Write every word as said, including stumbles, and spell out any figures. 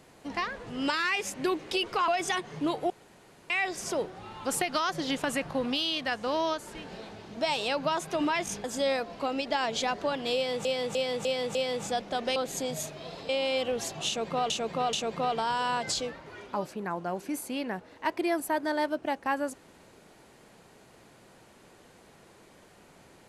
Mais do que coisa no universo. Você gosta de fazer comida, doce? Bem, eu gosto mais de fazer comida japonesa, também doces, chocolate, chocolate, chocolate. Ao final da oficina, a criançada leva para casa as